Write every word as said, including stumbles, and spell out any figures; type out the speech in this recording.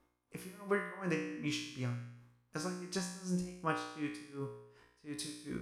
if you know where you're going, then you should be on. It's like it just doesn't take much to to to to to